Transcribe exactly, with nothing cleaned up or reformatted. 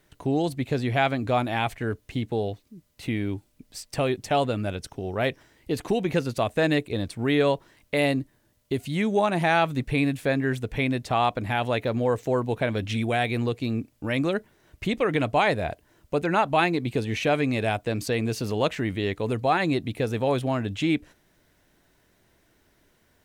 cool is because you haven't gone after people to tell tell them that it's cool, right? It's cool because it's authentic and it's real. And if you want to have the painted fenders, the painted top, and have like a more affordable kind of a G-Wagon looking Wrangler, people are going to buy that. But they're not buying it because you're shoving it at them saying this is a luxury vehicle. They're buying it because they've always wanted a Jeep.